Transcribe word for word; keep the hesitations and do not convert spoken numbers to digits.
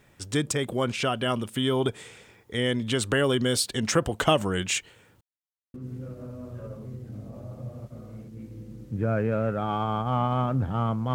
Did take one shot down the field and just barely missed in triple coverage. Jaya Radha